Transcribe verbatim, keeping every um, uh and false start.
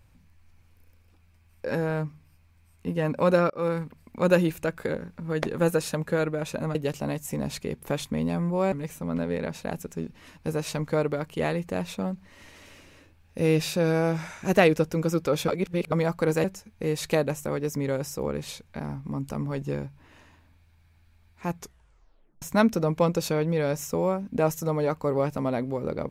Ö, igen, oda, ö, oda hívtak, ö, hogy vezessem körbe, nem egyetlen egy színes kép festményem volt. Emlékszem a nevére a srácot, hogy vezessem körbe a kiállításon. És uh, hát eljutottunk az utolsó végig, ami akkor az egy, és kérdezte, hogy ez miről szól, és uh, mondtam, hogy uh, hát azt nem tudom pontosan, hogy miről szól, de azt tudom, hogy akkor voltam a legboldogabb.